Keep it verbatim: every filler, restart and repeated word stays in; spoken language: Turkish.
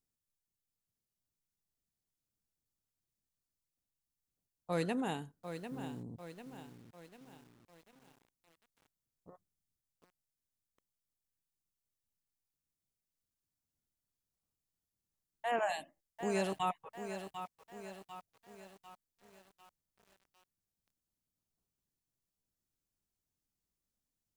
Öyle mi? Öyle mi? Hmm. Öyle mi? Öyle mi? Öyle mi? Evet. Uyarılar, uyarılar, uyarılar, uyarılar, uyarılar.